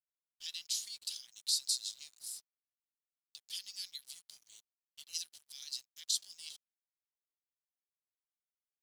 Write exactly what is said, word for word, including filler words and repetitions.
had intrigued Hynek since his youth. Depending on your viewpoint, it either provides an explanation